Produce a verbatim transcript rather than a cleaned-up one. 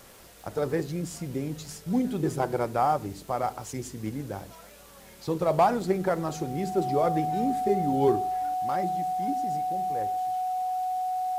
através de incidentes muito desagradáveis para a sensibilidade. São trabalhos reencarnacionistas de ordem inferior, mais difíceis e complexos.